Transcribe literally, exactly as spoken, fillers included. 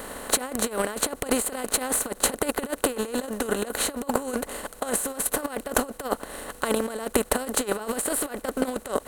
च्या जेवणाच्या परिसराच्या स्वच्छतेकडे केलेलं दुर्लक्ष बघून अस्वस्थ वाटत होतं आणि मला तिथं जेवावंसंच वाटत नव्हतं.